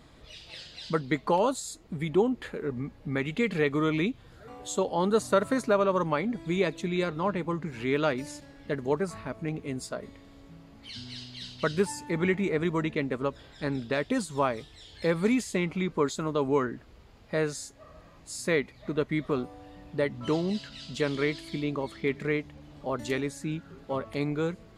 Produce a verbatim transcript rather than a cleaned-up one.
But because we don't meditate regularly, so on the surface level of our mind, we actually are not able to realize that what is happening inside. But this ability everybody can develop, and that is why every saintly person of the world has said to the people that don't generate feeling of hatred or jealousy or anger